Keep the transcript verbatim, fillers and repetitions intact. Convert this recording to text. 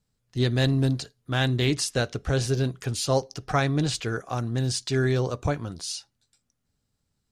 The amendment mandates that the President consult the Prime Minister on ministerial appointments.